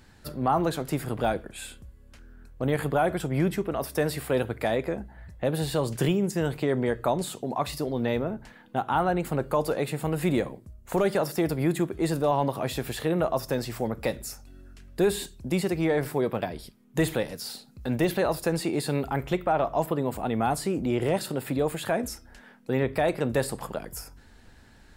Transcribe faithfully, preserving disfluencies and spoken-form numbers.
Maandelijks actieve gebruikers. Wanneer gebruikers op YouTube een advertentie volledig bekijken, hebben ze zelfs drieëntwintig keer meer kans om actie te ondernemen naar aanleiding van de call to action van de video. Voordat je adverteert op YouTube is het wel handig als je de verschillende advertentievormen kent. Dus die zet ik hier even voor je op een rijtje. Display ads. Een display advertentie is een aanklikbare afbeelding of animatie die rechts van de video verschijnt wanneer de kijker een desktop gebruikt.